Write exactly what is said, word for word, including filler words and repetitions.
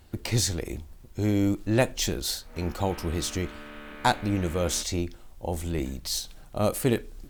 Kisserly, who lectures in cultural history at the University of Leeds. Uh, Philip,